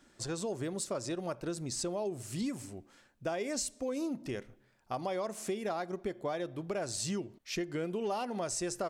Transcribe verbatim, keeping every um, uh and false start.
Nós resolvemos fazer uma transmissão ao vivo da Expo Inter, a maior feira agropecuária do Brasil. Chegando lá numa sexta